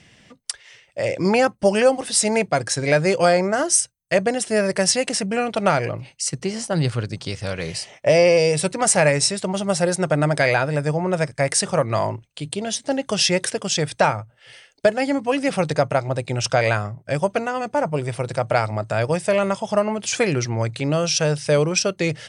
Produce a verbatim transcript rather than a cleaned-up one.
ε, μια πολύ όμορφη συνύπαρξη. Δηλαδή, ο ένας έμπαινε στη διαδικασία και συμπλήρωνε τον άλλον. Σε τι ήσασταν διαφορετικοί, θεωρείς? Ε, στο τι μας αρέσει, στο πόσο μας αρέσει να περνάμε καλά. Δηλαδή, εγώ ήμουν δεκαέξι χρονών και εκείνος ήταν είκοσι έξι είκοσι επτά. Περνάγε με πολύ διαφορετικά πράγματα εκείνος καλά. Εγώ περνάγα με πάρα πολύ διαφορετικά πράγματα. Εγώ ήθελα να έχω χρόνο με τους φίλους μου. Εκείνος ε, θεωρούσε ότι